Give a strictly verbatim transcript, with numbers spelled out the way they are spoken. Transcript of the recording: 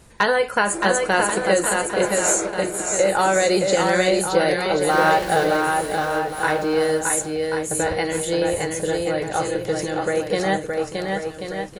I like Class Plus Class because it's, it's, it already generates like a lot of uh, ideas, ideas about energy, and sort of like also there's no break in it.